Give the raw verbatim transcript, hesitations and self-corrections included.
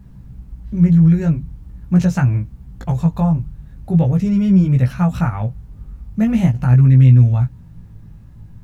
ไม่รู้เรื่องมันจะสั่งเอาข้าวกล้องกูบอกว่าที่นี่ไม่มีมีแต่ข้าวขาวแม่งไม่แหกตาดูในเมนูวะ